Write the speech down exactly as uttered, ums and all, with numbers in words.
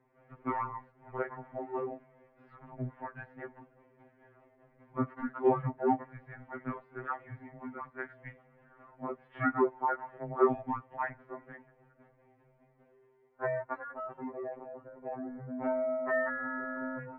microphone level is suitable for this new. Let's click on the properties in Windows that I'm using Windows X P. Let's trigger microphone level by playing something.